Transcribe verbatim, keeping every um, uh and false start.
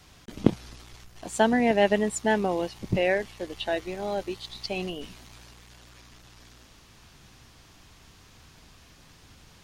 A summary of evidence memo was prepared for the tribunal of each detainee.